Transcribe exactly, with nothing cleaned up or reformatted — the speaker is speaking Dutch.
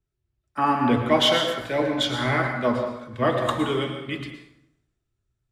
Aan de kassa vertelden ze haar dat gebruikte goederen niet